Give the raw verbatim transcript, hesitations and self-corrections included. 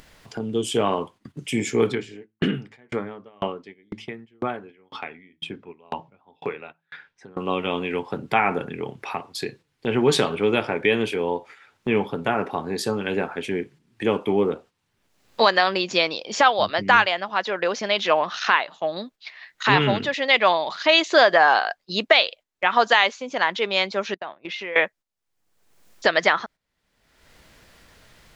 他们都需要，据说就是开船要到这个一天之外的这种海域去捕捞，然后回来才能捞着那种很大的那种螃蟹。但是我小的时候在海边的时候，那种很大的螃蟹相对来讲还是比较多的。我能理解你，像我们大连的话就是流行那种海虹，海虹就是那种黑色的贻贝，嗯、然后在新西兰这边就是等于是怎么讲，